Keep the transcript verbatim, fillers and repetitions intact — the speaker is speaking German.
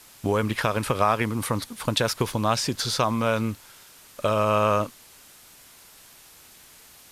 wo eben die Karin Ferrari mit dem Francesco Fonassi zusammen äh,